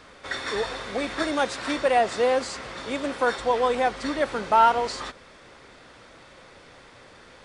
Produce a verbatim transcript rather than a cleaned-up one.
We pretty much keep it as is, even for twelve. Well, you have two different bottles.